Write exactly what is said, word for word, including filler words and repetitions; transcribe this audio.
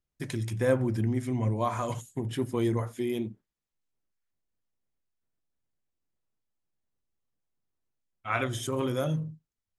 تمسك الكتاب وترميه في المروحة وتشوفه يروح فين. عارف الشغل ده؟